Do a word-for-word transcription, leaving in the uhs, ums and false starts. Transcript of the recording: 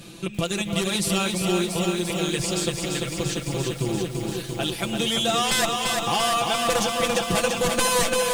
പതിനഞ്ച് വയസ്സാകുമ്പോൾ നിങ്ങൾ എസ് എസ് എഫിന്റെ മെമ്പർഷിപ്പ് കൊടുത്തു. അൽഹംദുലില്ലാഹ് ആ മെമ്പർഷിപ്പിന്റെ ഫലം കൊണ്ട്